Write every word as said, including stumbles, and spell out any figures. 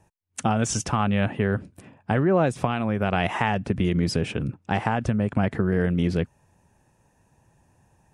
Uh, this is Tanya here. I realized finally that I had to be a musician. I had to make my career in music.